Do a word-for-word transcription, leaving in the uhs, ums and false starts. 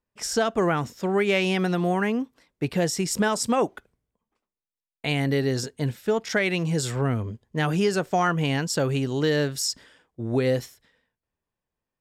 wakes up around three a.m. in the morning because he smells smoke. And it is infiltrating his room. Now, he is a farmhand, so he lives with